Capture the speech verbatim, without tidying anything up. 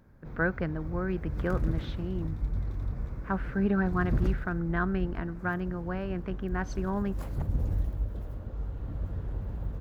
The broken, the worry, the guilt, and the shame. How free do I want to be from numbing and running away and thinking that's the only